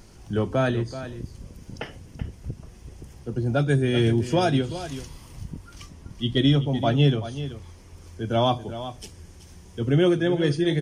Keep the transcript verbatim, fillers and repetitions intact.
locales, representantes de usuarios y queridos compañeros de trabajo. Lo primero que tenemos que decir es que